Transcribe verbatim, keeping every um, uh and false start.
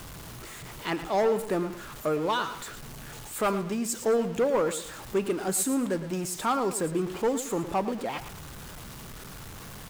and all of them are locked. From these old doors, we can assume that these tunnels have been closed from public access.